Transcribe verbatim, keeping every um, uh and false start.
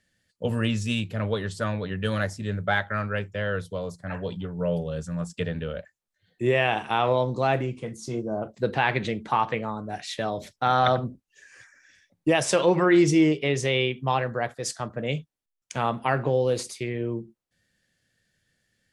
over easy, kind of what you're selling, what you're doing. I see it in the background right there, as well as kind of what your role is. And let's get into it. Yeah. Uh, well, I'm glad you can see the, the packaging popping on that shelf. Um, yeah. So Over Easy is a modern breakfast company. Um, our goal is to